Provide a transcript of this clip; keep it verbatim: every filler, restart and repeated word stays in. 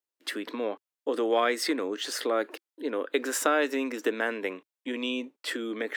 tweet more. Otherwise, you know, it's just like, you know, exercising is demanding. You need to make